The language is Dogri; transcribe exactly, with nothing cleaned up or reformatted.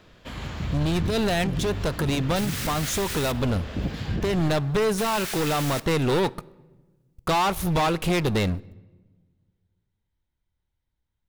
नीदरलैंड च तकरीबन पंज सौ क्लब न ते नब्बे हज़ार कोला मते लोक कार्फबाल खेढदे न।